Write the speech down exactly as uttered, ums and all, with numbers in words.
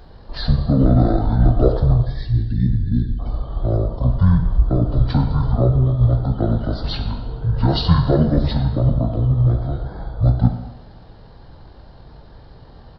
ಶುದ್ಧವಾದ ಎಲ್ಲ ಡಾಕ್ಯುಮೆಂಟ್ಸ್ ತೆಗೆದಿದ್ವಿ. ಪ್ರತಿ ಪಂಚಾಯತಿ ಗ್ರಾಮ ಮತ್ತು ತಾಲೂಕು ಆಫೀಸಲ್ಲಿ ಜಾಸ್ತಿ ತಾಲೂಕು ಆಫೀಸಲ್ಲಿ ಬಂದು ಮಾತ್ರ ಮತ್ತು